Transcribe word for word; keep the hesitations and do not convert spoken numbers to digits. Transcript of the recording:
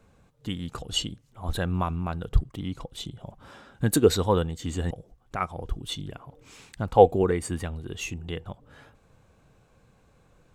第一口气，然后再慢慢的吐第一口气。那这个时候的你其实很大口吐气啊。那透过类似这样子的训练，